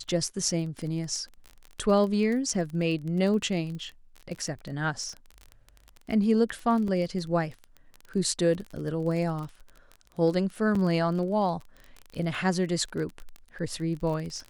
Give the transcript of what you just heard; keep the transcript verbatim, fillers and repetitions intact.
just the same, Phineas. Twelve years have made no change, except in us." And he looked fondly at his wife, who stood a little way off, holding firmly on the wall, in a hazardous group, her three boys.